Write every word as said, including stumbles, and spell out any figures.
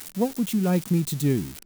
What would you like me to do?